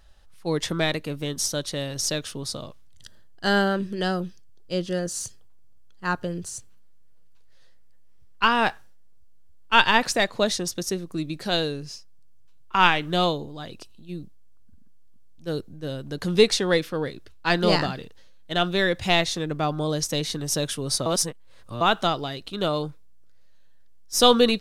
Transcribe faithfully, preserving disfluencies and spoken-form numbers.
for traumatic events such as sexual assault? Um, no, it just happens. I I asked that question specifically because I know, like, you, the the the conviction rate for rape. I know yeah. about it, and I'm very passionate about molestation and sexual assault. So I thought, like, you know, so many